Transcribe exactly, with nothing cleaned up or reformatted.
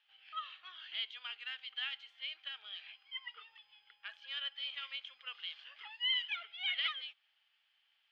É de uma gravidade sem tamanho. A senhora tem realmente um problema. Aliás, tem...